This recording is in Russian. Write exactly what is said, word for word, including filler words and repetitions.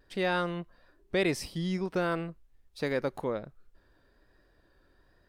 Пэрис Хилтон, всякое такое.